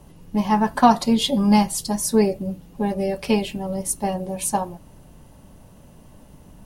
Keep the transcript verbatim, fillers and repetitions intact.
They have a cottage in Nästa, Sweden, where they occasionally spend their summer.